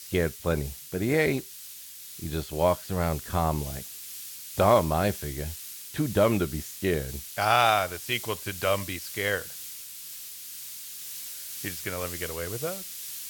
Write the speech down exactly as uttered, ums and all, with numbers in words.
He had plenty, but he ate. He just walks around calm like. Dumb, I figure. Too dumb to be scared. Ah, the sequel to Dumb Be Scared. You're just going to let me get away with that?